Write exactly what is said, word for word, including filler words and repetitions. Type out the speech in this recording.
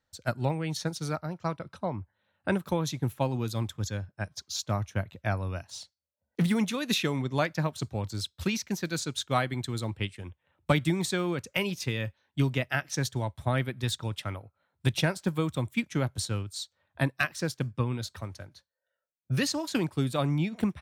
at long range sensors at iCloud dot com. And of course, you can follow us on Twitter at Star Trek L O S. If you enjoy the show and would like to help support us, please consider subscribing to us on Patreon. By doing so at any tier, you'll get access to our private Discord channel, the chance to vote on future episodes, and access to bonus content. This also includes our new companion